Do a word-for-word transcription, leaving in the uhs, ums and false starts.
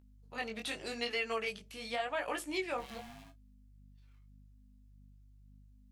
Hani bütün ünlülerin oraya gittiği yer var. Orası New York mu?